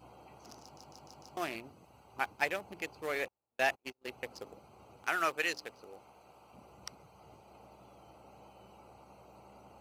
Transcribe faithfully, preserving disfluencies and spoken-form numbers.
I, I don't think it's Roy that easily fixable. I don't know if it is fixable.